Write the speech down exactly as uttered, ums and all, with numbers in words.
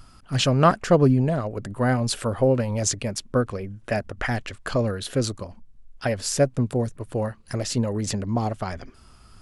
I shall not trouble you now with the grounds for holding as against Berkeley that the patch of color is physical. I have set them forth before, and I see no reason to modify them.